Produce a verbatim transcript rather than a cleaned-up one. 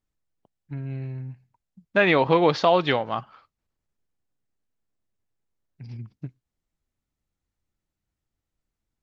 嗯，那你有喝过烧酒吗？嗯